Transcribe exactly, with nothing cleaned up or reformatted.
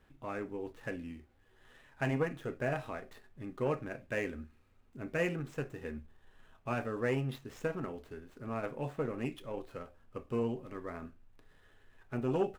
I will tell you. And he went to a bare height, and God met Balaam. And Balaam said to him, I have arranged the seven altars, and I have offered on each altar a bull and a ram. And the Lord